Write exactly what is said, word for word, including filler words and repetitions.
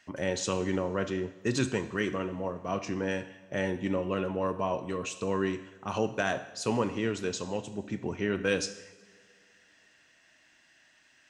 And so, you know, Reggie, it's just been great learning more about you, man, and, you know, learning more about your story. I hope that someone hears this or multiple people hear this